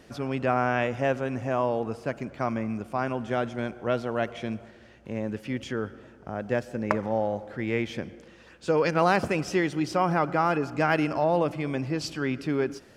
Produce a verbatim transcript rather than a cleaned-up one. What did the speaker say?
When we die, heaven, hell, the second coming, the final judgment, resurrection, and the future uh, destiny of all creation. So in the Last Things series, we saw how God is guiding all of human history to its